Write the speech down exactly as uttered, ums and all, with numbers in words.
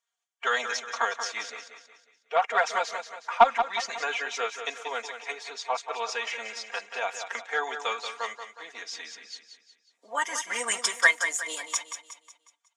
during this current season. Doctor Rasmussen, how do recent measures of influenza cases, hospitalizations, and deaths compare with those from previous seasons? What is really different is the intent.